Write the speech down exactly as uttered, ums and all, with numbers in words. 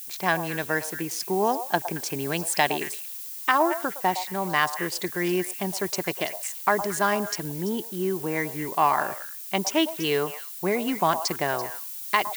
Georgetown University School of Continuing Studies. Our professional master's degrees and certificates are designed to meet you where you are and take you where you want to go. At